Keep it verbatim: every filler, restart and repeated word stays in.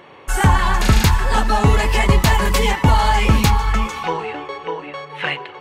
La paura che ti perdi e poi buio, buio, freddo.